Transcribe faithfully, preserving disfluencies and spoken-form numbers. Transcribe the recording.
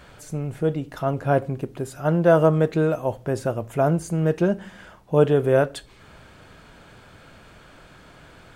Für die Krankheiten gibt es andere Mittel, auch bessere Pflanzenmittel. Heute wird